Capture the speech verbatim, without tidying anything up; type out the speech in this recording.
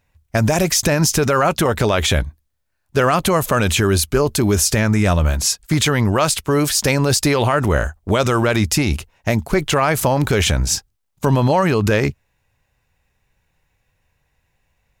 And that extends to their outdoor collection. Their outdoor furniture is built to withstand the elements, featuring rust-proof stainless steel hardware, weather-ready teak, and quick-dry foam cushions. For Memorial Day,